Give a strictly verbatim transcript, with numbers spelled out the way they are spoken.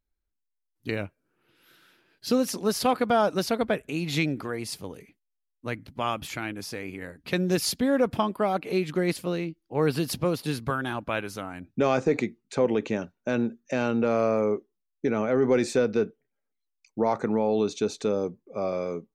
Yeah. So let's let's talk about let's talk about aging gracefully, like Bob's trying to say here. Can the spirit of punk rock age gracefully, or is it supposed to just burn out by design? No, I think it totally can. And and uh, you know, everybody said that rock and roll is just a, a